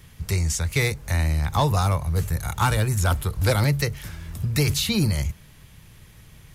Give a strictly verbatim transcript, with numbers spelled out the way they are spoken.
tensa che eh, a Ovaro avete, ha realizzato veramente decine